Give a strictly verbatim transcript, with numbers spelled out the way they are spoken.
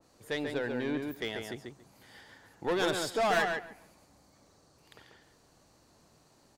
things that are new, fancy. We're going to start